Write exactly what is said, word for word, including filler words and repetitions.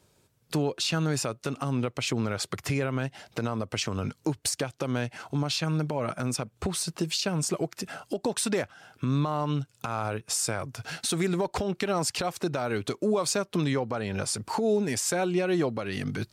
då känner vi så att den andra personen respekterar mig, den andra personen uppskattar mig och man känner bara en så här positiv känsla och, och också det, man är sedd. Så vill du vara konkurrenskraftig där ute, oavsett om du jobbar i en reception, är säljare, jobbar i en